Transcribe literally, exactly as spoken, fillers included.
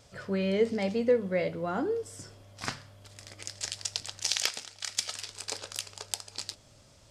with maybe the red ones.